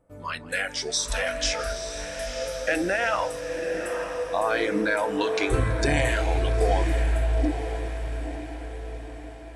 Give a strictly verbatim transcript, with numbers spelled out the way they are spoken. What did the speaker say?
my natural stature. And now, I am now looking down upon